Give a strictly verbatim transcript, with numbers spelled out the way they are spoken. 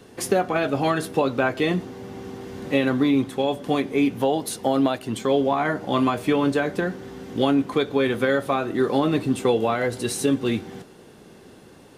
Next step, I have the harness plugged back in, and I'm reading twelve point eight volts on my control wire on my fuel injector. One quick way to verify that you're on the control wire is just simply